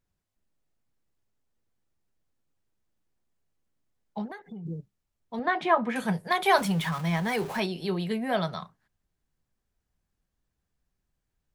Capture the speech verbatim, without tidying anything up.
哦，那挺多。哦，那这样不是很，那这样挺长的呀，那有快一有一个月了呢。